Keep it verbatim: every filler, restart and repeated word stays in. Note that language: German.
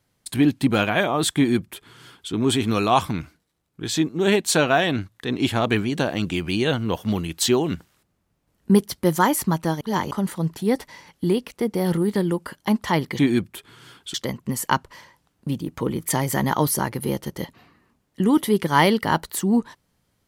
Wilddieberei ausgeübt, so muss ich nur lachen. Es sind nur Hetzereien, denn ich habe weder ein Gewehr noch Munition. Mit Beweismaterial konfrontiert, legte der Rüderluck ein Teilgeständnis ab, wie die Polizei seine Aussage wertete. Ludwig Reil gab zu,